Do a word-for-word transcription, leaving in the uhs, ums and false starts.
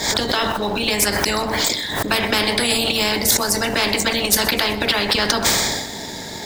तो आप वो भी ले सकते हो, बट मैंने तो यही लिया है डिस्पोजेबल पैंटीज। मैंने लिसा के टाइम पर ट्राई किया था,